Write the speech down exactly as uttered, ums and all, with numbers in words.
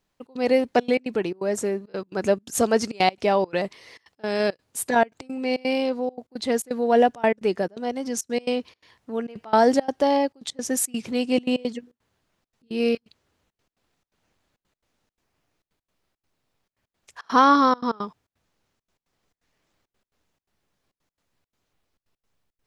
को मेरे पल्ले नहीं पड़ी वो ऐसे, अ, मतलब समझ नहीं आया क्या हो रहा है। स्टार्टिंग में वो कुछ ऐसे वो वाला पार्ट देखा था मैंने जिसमें वो नेपाल जाता है कुछ ऐसे सीखने के लिए, जो ये, हाँ हाँ हाँ।